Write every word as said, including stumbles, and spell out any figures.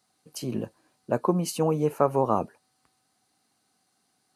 La commission y est favorable.